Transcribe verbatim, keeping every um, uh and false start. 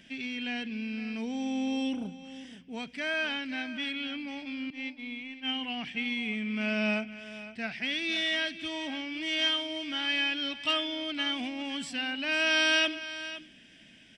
إلى النور وكان بالمؤمنين رحيما تحيتهم يوم يلقونه سلام